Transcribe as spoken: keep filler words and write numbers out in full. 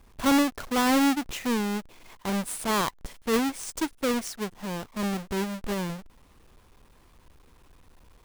Tommy climbed the tree and sat face to face with her on the big bone.